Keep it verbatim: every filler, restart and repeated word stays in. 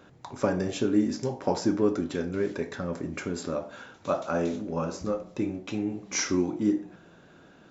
financially it's not possible to generate that kind of interest lah but I was not thinking through it